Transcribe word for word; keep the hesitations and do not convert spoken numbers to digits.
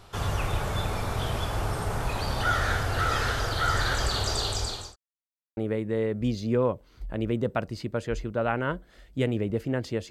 A nivell de visió, a nivell de participació ciutadana i a nivell de financiació.